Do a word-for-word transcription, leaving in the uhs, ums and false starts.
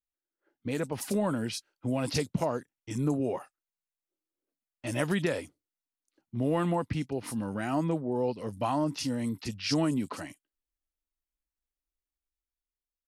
made up of foreigners who want to take part in the war. And every day, more and more people from around the world are volunteering to join Ukraine.